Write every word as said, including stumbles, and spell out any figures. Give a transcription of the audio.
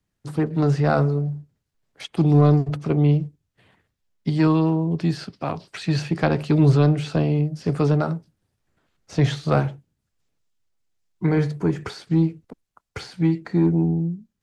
foi demasiado extenuante para mim e eu disse, pá, preciso ficar aqui uns anos sem, sem fazer nada, sem estudar. Mas depois percebi, percebi que